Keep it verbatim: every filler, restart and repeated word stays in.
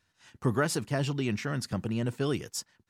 Progressive Casualty Insurance Company and Affiliates.